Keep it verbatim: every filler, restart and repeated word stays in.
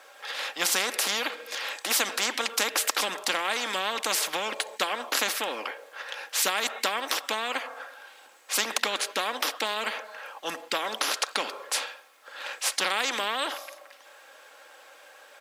Ihr seht hier, diesem Bibeltext kommt dreimal das Wort Danke vor. Seid dankbar, singt Gott dankbar und dankt Gott. Das dreimal